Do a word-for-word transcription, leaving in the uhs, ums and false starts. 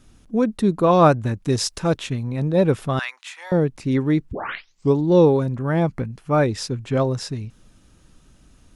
Would to God that this touching and edifying charity repel the low and rampant vice of jealousy.